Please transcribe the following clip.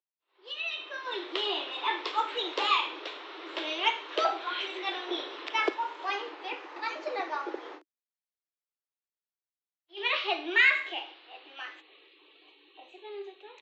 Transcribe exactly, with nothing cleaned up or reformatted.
Head mask है, head mask ऐसे बना सकते हैं।